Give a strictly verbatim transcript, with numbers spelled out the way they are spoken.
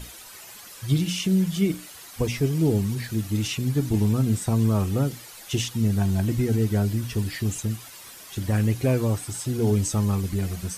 Girişimci başarılı olmuş ve girişimde bulunan insanlarla çeşitli nedenlerle bir araya geldiğin çalışıyorsun. İşte dernekler vasıtasıyla o insanlarla bir aradasın.